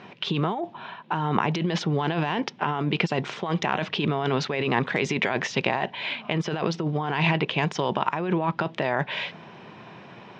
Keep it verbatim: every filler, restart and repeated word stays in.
chemo. Um, I did miss one event um, because I'd flunked out of chemo and was waiting on crazy drugs to get. And so that was the one I had to cancel. But I would walk up there